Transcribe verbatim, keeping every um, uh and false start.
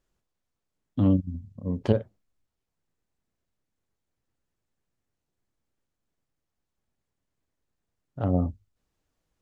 مم. وت- اه